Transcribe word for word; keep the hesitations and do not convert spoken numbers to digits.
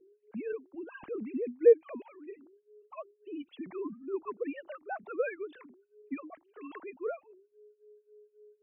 मेरो बुढाको दिने प्लेटको मर्ने कति छिटो लोकप्रियता प्राप्त भएको छ यो वास्तवकै कुरा हो